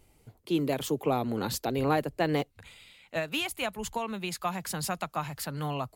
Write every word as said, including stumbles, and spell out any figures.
Kinder-suklaamunasta, niin laita tänne viestiä plus kolme viisi kahdeksan, sata kahdeksan, nolla